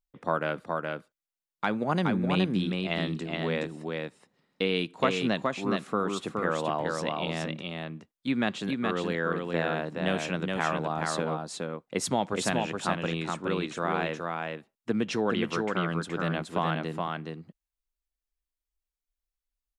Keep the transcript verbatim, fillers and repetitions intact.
part of, part of. I want to maybe, maybe end, end with, with a question a that question refers, that refers to parallels, to parallels and, and you mentioned, you mentioned earlier, earlier the notion of the notion power, of the law, power law. So, so a small percentage, a small percentage of companies, of companies really drive, really drive the majority, the majority of returns, of returns within a fund, within a fund and, and